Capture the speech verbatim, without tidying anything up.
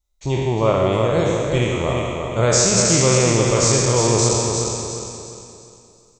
Снегу в армии РФ переклад. Российский военный посетовал на